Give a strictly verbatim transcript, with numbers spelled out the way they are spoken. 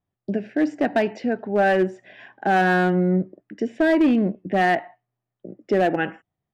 the first step I took was um, deciding that did I want